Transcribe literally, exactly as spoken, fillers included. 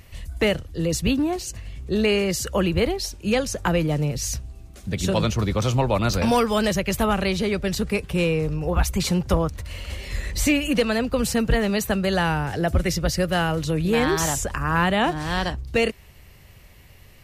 per les vinyes, les oliveres i els avellaners. D'aquí Són... poden sortir coses molt bones, eh? Molt bones. Aquesta barreja jo penso que, que ho basteixen tot. Sí, i demanem, com sempre, a més, també la, la participació dels oients. Ara. Ara. Ara. Per